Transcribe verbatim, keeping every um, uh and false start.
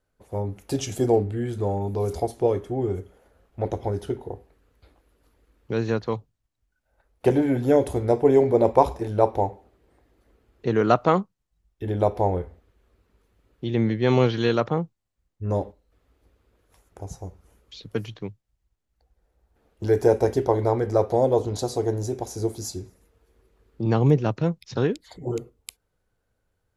Enfin, tu sais, tu le fais dans le bus, dans, dans les transports et tout. Euh, comment t'apprends des trucs, quoi. Vas-y, à toi. Quel est le lien entre Napoléon Bonaparte et le lapin? Et le lapin, Et les lapins, ouais. il aimait bien manger les lapins? Non, pas ça. Je sais pas du tout. Il a été attaqué par une armée de lapins lors d'une chasse organisée par ses officiers. Une armée de lapins? Sérieux? Ouais.